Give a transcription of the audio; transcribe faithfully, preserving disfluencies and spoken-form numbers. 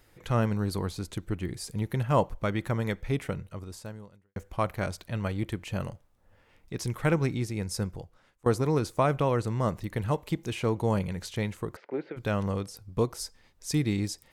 time and resources to produce, and you can help by becoming a patron of the Samuel Andreev podcast and my YouTube channel. It's incredibly easy and simple. For as little as five dollars a month, you can help keep the show going in exchange for exclusive downloads, books, C Ds,